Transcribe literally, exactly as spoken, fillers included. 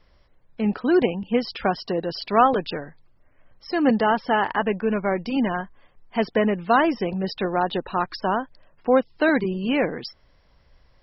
including his trusted astrologer. Sumandasa Abhigunavardhana has been advising Mister Rajapaksa for thirty years.